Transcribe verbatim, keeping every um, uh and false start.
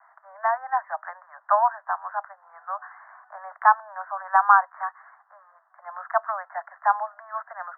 Eh, nadie nació aprendido, todos estamos aprendiendo en el camino, sobre la marcha, y tenemos que aprovechar que estamos vivos, tenemos